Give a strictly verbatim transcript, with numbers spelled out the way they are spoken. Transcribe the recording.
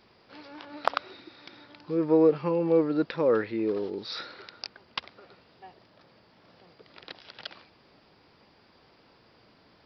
Move it home over the Tar Heels.